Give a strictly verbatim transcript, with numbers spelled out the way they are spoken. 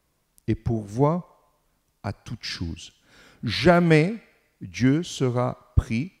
et pourvoit à toutes choses. Jamais Dieu sera pris